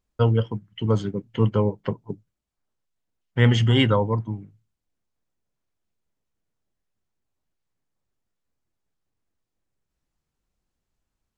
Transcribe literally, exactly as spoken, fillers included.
لو ياخد بطولة زي ده، بطولة دوري أبطال أوروبا. هي مش بعيدة، هو برضه.